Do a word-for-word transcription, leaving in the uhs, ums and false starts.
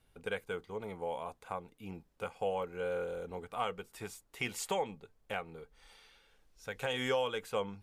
direkta utlåningen var att han inte har eh, något arbetstillstånd ännu. Sen kan ju jag liksom